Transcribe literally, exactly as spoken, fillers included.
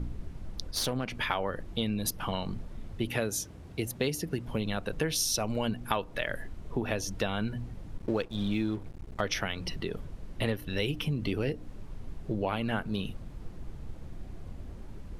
so much power in this poem, because it's basically pointing out that there's someone out there who has done what you are trying to do. And if they can do it, why not me?